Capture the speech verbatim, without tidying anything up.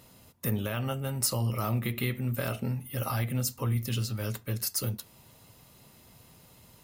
Den Lernenden soll Raum gegeben werden, ihr eigenes politisches Weltbild zu entwickeln.